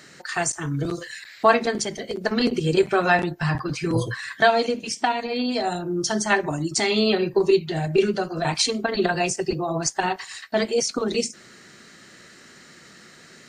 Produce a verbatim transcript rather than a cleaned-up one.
खास हाम्रो पर्यटन क्षेत्र एकदमै धेरै प्रभावित भएको थियो र अहिले बिस्तारै संसारभरि चाहिँ यो कोभिड विरुद्धको भ्याक्सिन पनि लगाइसकेको अवस्था र यसको रिस्क